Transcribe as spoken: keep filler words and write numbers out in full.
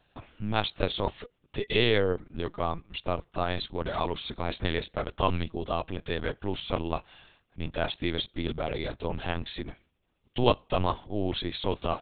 Masters of the Air, joka starttaa ensi vuoden alussa kahdeskymmenesneljäs päivä tammikuuta Apple T V Plusalla, niin tämä Steven Spielberg ja Tom Hanksin tuottama uusi sota